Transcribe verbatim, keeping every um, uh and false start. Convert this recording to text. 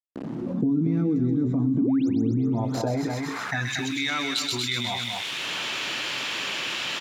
Holmia was later found to be the holmium oxide, and thulia was thulium oxide.